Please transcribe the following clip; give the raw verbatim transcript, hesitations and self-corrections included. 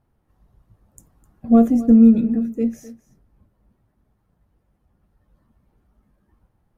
What is the meaning of this?